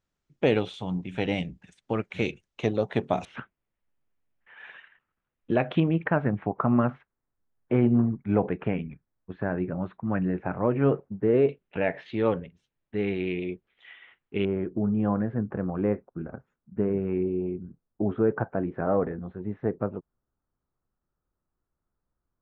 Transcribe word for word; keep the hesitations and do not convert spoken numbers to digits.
pero son diferentes. ¿Por qué? ¿Qué es lo que pasa? La química se enfoca más en lo pequeño, o sea, digamos como en el desarrollo de reacciones, de eh, uniones entre moléculas, de uso de catalizadores. No sé si sepas lo